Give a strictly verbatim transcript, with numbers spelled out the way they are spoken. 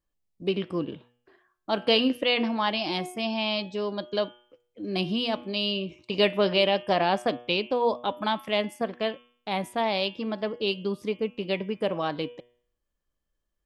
बिल्कुल। और कई फ्रेंड हमारे ऐसे हैं जो मतलब नहीं अपनी टिकट वगैरह करा सकते, तो अपना फ्रेंड सर्कल ऐसा है कि मतलब एक दूसरे की टिकट भी करवा लेते